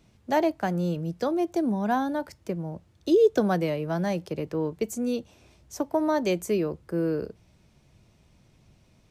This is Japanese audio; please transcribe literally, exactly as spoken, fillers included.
誰かに認めてもらわなくてもいいとまでは言わないけれど、別にそこまで強く